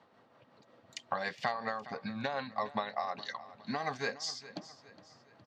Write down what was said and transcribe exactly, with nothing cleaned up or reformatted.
I found out that none of my audio, none of this,